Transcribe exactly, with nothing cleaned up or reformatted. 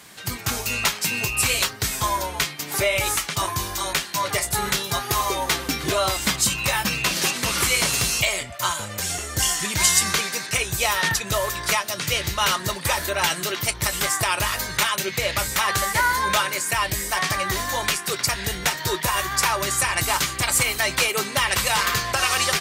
눈이 비친 붉은 태양 지금 너를 향한 내 맘 너무 간절한 너를 택한 내 사랑 하늘을 배반하지 않는 꿈 안에 사는 나 땅에 누워 미스도 찾는 나 또 다른 차원에 살아가 따라새 날개로 날아가 따라가리